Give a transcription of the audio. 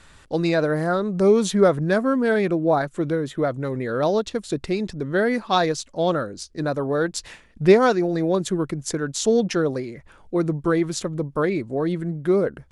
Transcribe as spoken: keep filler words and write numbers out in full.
On the other hand, those who have never married a wife or those who have no near relatives attain to the very highest honors. In other words, they are the only ones who were considered soldierly, or the bravest of the brave, or even good.